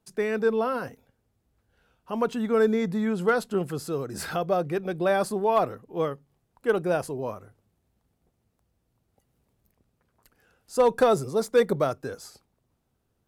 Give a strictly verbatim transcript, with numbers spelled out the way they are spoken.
stand in line? How much are you going to need to use restroom facilities? How about getting a glass of water or get a glass of water? So cousins, let's think about this.